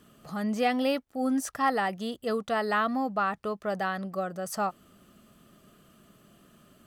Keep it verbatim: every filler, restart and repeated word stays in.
भन्ज्याङले पुन्चका लागि एउटा लामो बाटो प्रदान गर्दछ।